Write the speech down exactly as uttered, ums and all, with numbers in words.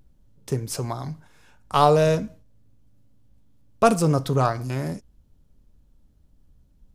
tym, co mam, ale bardzo naturalnie